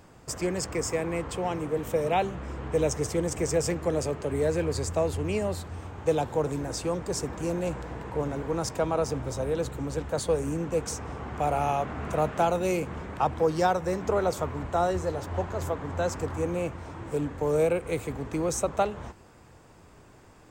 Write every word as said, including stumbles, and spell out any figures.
Gestiones que se han hecho a nivel federal, de las gestiones que se hacen con las autoridades de los Estados Unidos, de la coordinación que se tiene con algunas cámaras empresariales, como es el caso de INDEX, para tratar de apoyar dentro de las facultades, de las pocas facultades que tiene el Poder Ejecutivo Estatal.